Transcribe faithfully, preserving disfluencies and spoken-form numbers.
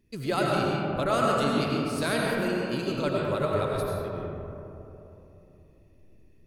ఈ వ్యాధి పరాన్నజీవి శాండ్ ఫ్లై ఈగ కాటు ద్వారా వ్యాపిస్తుంది.